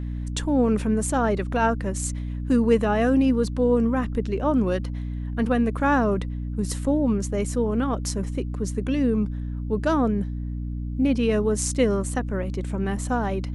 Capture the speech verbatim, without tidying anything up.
torn from the side of Glaucus, who with Ione was borne rapidly onward, and when the crowd, whose forms they saw not, so thick was the gloom, were gone, Nydia was still separated from their side.